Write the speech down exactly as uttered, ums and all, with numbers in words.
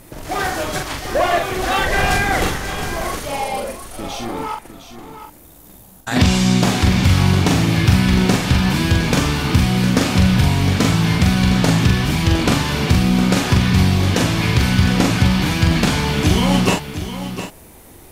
Good shooting. Good shooting.